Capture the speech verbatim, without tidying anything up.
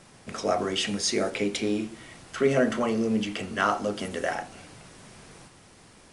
in collaboration with C R K T. three hundred twenty lumens, you cannot look into that.